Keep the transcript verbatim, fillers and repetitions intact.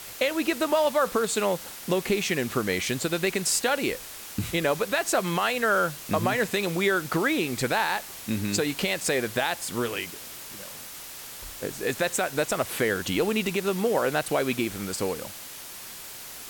And we give them all of our personal location information so that they can study it. You know, but that's a minor, mm-hmm. a minor thing, and we are agreeing to that. Mm-hmm. So you can't say that that's really, you know, it's, it's, that's not that's not a fair deal. We need to give them more, and that's why we gave them this oil.